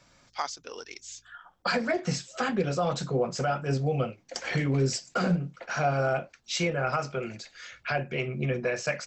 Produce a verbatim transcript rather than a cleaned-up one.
possibilities. I read this fabulous article once about this woman who was, um, her, she and her husband had been, you know, their sex